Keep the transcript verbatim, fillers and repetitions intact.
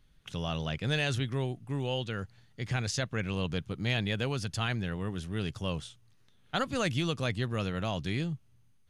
a lot of like. And then as we grew grew older, it kind of separated a little bit. But man, yeah, there was a time there where it was really close. I don't feel like you look like your brother at all, do you?